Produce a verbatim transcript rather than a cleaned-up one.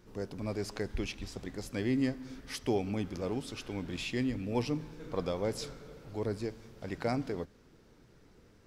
Поэтому надо искать точки соприкосновения, что мы, белорусы, что мы, брестчане, можем продавать в городе Аликанте.